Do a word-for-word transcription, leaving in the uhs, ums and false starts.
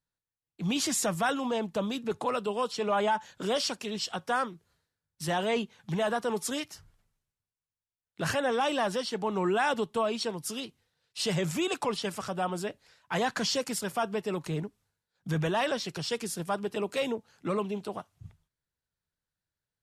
מי שסבלנו מהם תמיד בכל הדורות שלו היה רשע כרשעתם, זה הרי בני הדת הנוצרית. לכן הלילה הזה שבו נולד אותו האיש הנוצרי, שהביא לכל שפך הדם הזה, היה קשה כשריפת בית אלוקינו, ובלילה שקשה כשריפת בית אלוקינו, לא לומדים תורה.